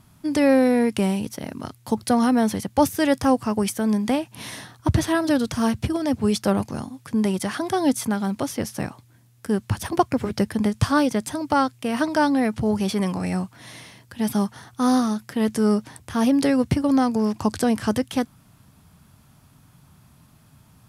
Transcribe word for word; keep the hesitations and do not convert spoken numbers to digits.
힘들게 이제 막 걱정하면서 이제 버스를 타고 가고 있었는데 앞에 사람들도 다 피곤해 보이시더라고요. 근데 이제 한강을 지나가는 버스였어요. 그 창밖을 볼 때. 근데 다 이제 창밖에 한강을 보고 계시는 거예요. 그래서 아 그래도 다 힘들고 피곤하고 걱정이 가득했